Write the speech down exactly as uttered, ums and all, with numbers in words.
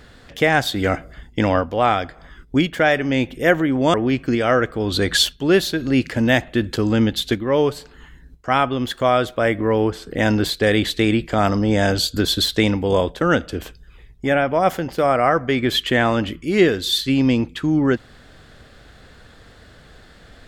Cassie, our, you know, our blog, we try to make every one of our weekly articles explicitly connected to limits to growth, problems caused by growth, and the steady state economy as the sustainable alternative. Yet I've often thought our biggest challenge is seeming too